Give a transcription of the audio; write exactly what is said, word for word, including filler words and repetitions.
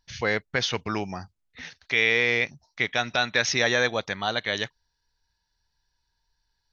fue Peso Pluma. ¿Qué, qué cantante así haya de Guatemala que haya